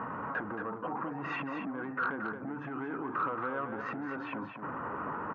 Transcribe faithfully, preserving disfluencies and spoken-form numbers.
de votre proposition mériterait d'être mesurée au travers de simulations.